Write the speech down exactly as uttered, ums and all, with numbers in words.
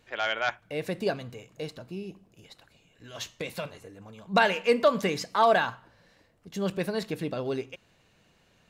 Que la verdad. Efectivamente, esto aquí y esto aquí. Los pezones del demonio. Vale, entonces, ahora he hecho unos pezones que flipas, Willy.